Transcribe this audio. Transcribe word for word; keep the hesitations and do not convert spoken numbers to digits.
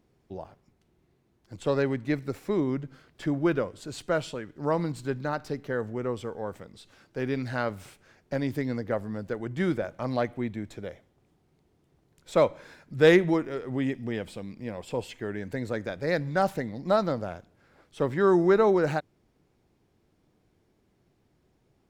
lot. And so they would give the food to widows, especially. Romans did not take care of widows or orphans. They didn't have anything in the government that would do that, unlike we do today. So they would, uh, we, we have some, you know, Social Security and things like that. They had nothing, none of that. So if you're a widow with